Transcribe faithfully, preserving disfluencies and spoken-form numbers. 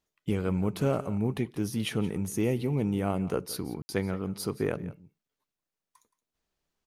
Ihre Mutter ermutigte sie schon in sehr jungen Jahren dazu, Sängerin zu werden.